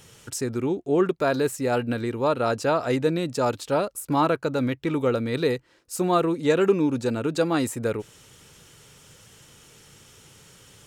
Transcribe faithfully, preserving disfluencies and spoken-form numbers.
ಎದುರು old palace ಯಾರ್ಡ್ನಲ್ಲಿರುವ ರಾಜ ಐದನೇ ಜಾರ್ಜ್ರ ಸ್ಮಾರಕದ ಮೆಟ್ಟಿಲುಗಳ ಮೇಲೆ ಸುಮಾರು ಎರಡು ನೂರು ಜನರು ಜಮಾಯಿಸಿದರು.